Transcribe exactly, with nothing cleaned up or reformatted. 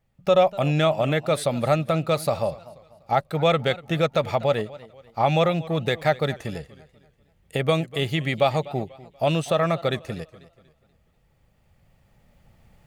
ଭାରତର ଅନ୍ୟ ଅନେକ ସମ୍ଭ୍ରାନ୍ତଙ୍କ ସହ ଆକବର ବ୍ୟକ୍ତିଗତ ଭାବରେ ଆମରଙ୍କୁ ଦେଖା କରିଥିଲେ ଏବଂ ଏହି ବିବାହକୁ ଅନୁସରଣ କରିଥିଲେ ।